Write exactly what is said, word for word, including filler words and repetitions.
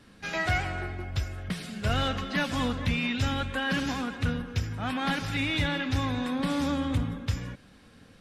লজ্জাবতী লতার মতো আমার প্রিয়ার মন